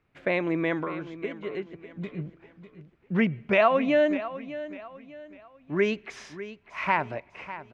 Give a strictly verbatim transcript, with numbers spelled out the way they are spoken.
family members. Family members. It, it, it, rebellion, rebellion reeks havoc.